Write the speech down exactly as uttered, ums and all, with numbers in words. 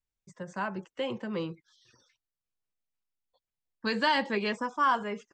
sabe? Que tem também. Pois é, peguei essa fase, aí